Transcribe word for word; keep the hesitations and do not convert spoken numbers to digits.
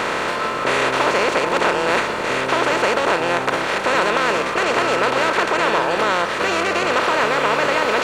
偷谁谁不疼啊？偷谁谁都疼啊！总有人骂你，那你看你们不要看鸵鸟毛嘛？那人家给你们薅两根毛，为了让你们